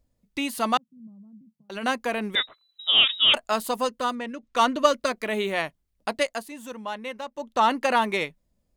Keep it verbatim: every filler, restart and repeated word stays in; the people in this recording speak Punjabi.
ਨਿਯਮਿਤ ਸਮਾਂ ਸੀਮਾਵਾਂ ਦੀ ਪਾਲਣਾ ਕਰਨ ਵਿੱਚ ਅਸਫ਼ਲਤਾ ਮੈਨੂੰ ਕੰਧ ਵੱਲ ਧੱਕ ਰਹੀ ਹੈ, ਅਤੇ ਅਸੀਂ ਜ਼ੁਰਮਾਨੇ ਦਾ ਭੁਗਤਾਨ ਕਰਾਂਗੇ।